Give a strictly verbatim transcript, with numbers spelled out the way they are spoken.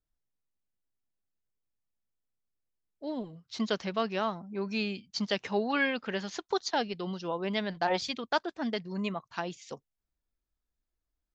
오, 진짜 대박이야. 여기 진짜 겨울 그래서 스포츠 하기 너무 좋아. 왜냐면 날씨도 따뜻한데 눈이 막 다 있어.